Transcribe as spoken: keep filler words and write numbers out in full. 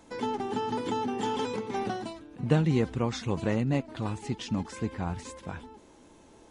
Da li je prošlo vreme klasičnog slikarstva?